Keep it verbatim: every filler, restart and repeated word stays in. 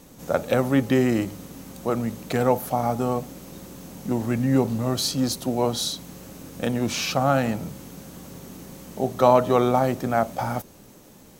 that every day when we get up, Father, you renew your mercies to us and you shine, oh God, your light in our path.